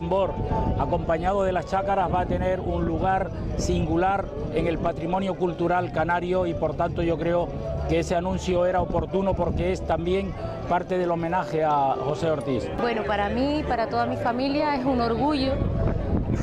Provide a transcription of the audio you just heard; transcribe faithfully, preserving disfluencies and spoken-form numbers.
tambor acompañado de las chácaras va a tener un lugar singular en el patrimonio cultural canario y por tanto yo creo que ese anuncio era oportuno porque es también parte del homenaje a José Ortiz. Bueno, para mí, para toda mi familia es un orgullo